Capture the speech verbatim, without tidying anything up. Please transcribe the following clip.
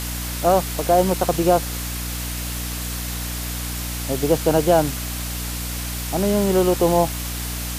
Oh, pagkain mo saka bigas. May bigas ka na dyan. Ano yung niluluto mo?